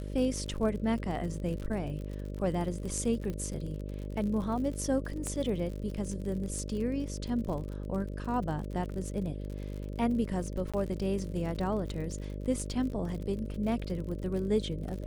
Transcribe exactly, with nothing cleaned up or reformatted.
face toward Mecca as they pray, for that is the sacred city, and Muhammad so considered it because of the mysterious temple or Kaaba that was in it, and because before the days of the idolaters, this temple had been connected with the religion of